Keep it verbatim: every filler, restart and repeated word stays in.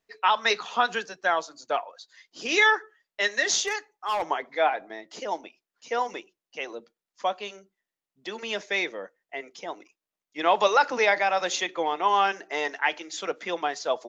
I'll make hundreds of thousands of dollars. Here and this shit, oh my God, man, kill me. Kill me, Caleb. Fucking do me a favor and kill me. You know, but luckily I got other shit going on and I can sort of peel myself